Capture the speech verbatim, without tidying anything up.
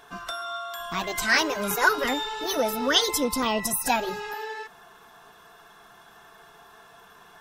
By the time it was over, he was way too tired to study.